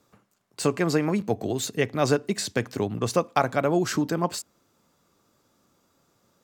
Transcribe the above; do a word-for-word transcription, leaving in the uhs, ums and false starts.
celkem zajímavý pokus, jak na Z X Spectrum dostat arkadovou shoot'em up